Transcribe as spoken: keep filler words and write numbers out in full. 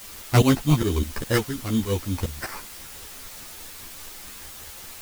I went eagerly to every unbroken place.